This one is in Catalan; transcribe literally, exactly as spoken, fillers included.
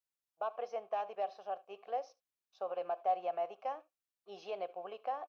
Va presentar diversos articles sobre matèria mèdica, higiene pública